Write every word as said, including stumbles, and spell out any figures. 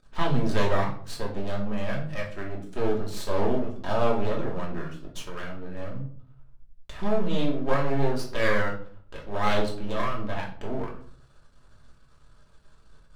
"Tell me, Zadok," said the young man, after he had filled his soul with all the other wonders that surrounded him, "tell me what it is there that lies beyond that door."